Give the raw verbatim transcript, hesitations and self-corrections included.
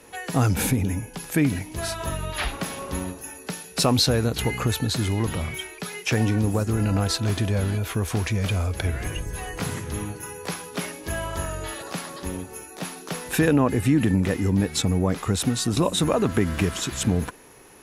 I'm feeling feelings. Some say that's what Christmas is all about, changing the weather in an isolated area for a forty-eight hour period. Fear not if you didn't get your mitts on a white Christmas. There's lots of other big gifts at small